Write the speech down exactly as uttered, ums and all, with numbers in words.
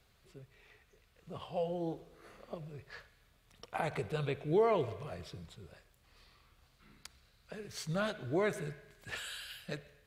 So the whole of the academic world buys into that. And it's not worth it